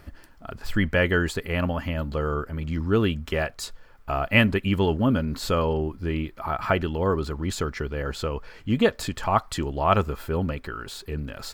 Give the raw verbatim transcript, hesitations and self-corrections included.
uh, the Three Beggars, the Animal Handler. I mean, you really get... Uh, and The Evil of Women, so the uh, Heidi Laura was a researcher there, so you get to talk to a lot of the filmmakers in this.